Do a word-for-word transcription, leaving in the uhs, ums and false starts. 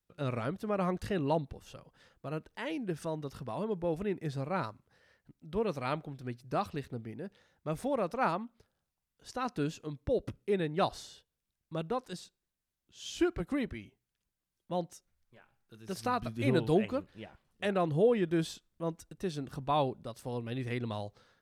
een ruimte, maar er hangt geen lamp of zo. Maar aan het einde van dat gebouw, helemaal bovenin, is een raam. Door dat raam komt een beetje daglicht naar binnen. Maar voor dat raam staat dus een pop in een jas. Maar dat is super creepy. Want ja, dat, is dat staat er in het donker. Ja, ja. En dan hoor je dus, want het is een gebouw dat volgens mij niet helemaal